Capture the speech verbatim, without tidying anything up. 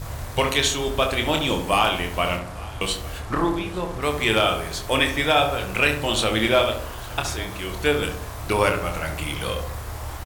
porque su patrimonio vale para los Rubido Propiedades. Honestidad, responsabilidad hacen que usted duerma tranquilo.